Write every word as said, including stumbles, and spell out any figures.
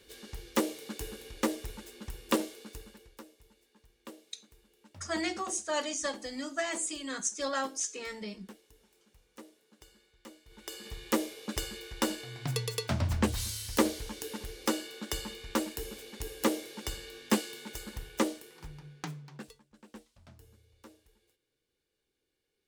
Clinical studies of the new vaccine are still outstanding.